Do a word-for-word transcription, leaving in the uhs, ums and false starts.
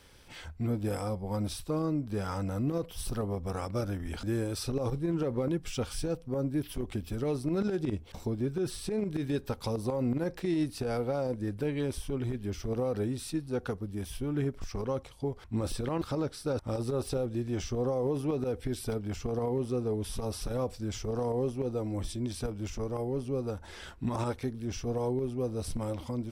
نو د افغانستان د عنعناتو سره به برابر وي. د صلاح الدین رباني په شخصیت باندې څوک اعتراض نه لري، خو د سند د تقاضا نه کوي چې هغه د دغه صلح د شورا رئیس، ځکه په دې صلح په شورا کې خو مسیران خلک سته. حضرت صاحب د دې شورا عضو ده، پیر صاحب د شورا عضو ده، استاد سیاف د شورا عضو ده، محسنی صاحب د شورا عضو ده، محقق د شورا عضو ده، اسماعیل خان